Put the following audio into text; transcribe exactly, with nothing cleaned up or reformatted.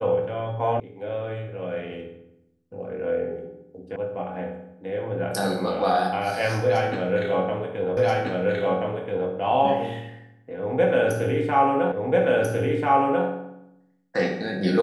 đổi cho con nghỉ ngơi rồi rồi rồi cho vất vả hết. Nếu mà giả sử mà à, em với anh mà rơi vào trong cái trường hợp với anh mà rơi vào trong cái trường hợp đó thì không biết là xử lý sao luôn đó, không biết là xử lý sao luôn đó. Thì nhiều lúc